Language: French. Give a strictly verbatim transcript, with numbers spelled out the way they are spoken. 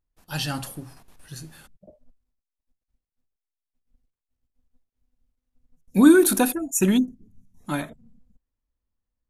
Ah, j'ai un trou. Je sais- Oui, oui, tout à fait, c'est lui. Ouais.